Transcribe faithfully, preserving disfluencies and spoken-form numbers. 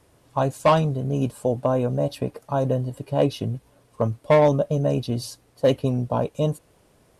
I find the need for biometric identification from palm images taken by infants.